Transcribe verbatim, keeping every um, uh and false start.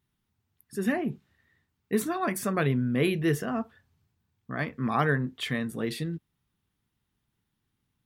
He says, hey, it's not like somebody made this up, right? Modern translation.